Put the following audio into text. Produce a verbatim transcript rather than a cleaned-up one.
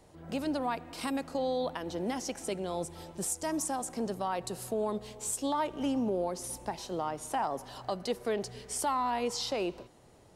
Given the right chemical and genetic signals, the stem cells can divide to form slightly more specialized cells of different size, shape,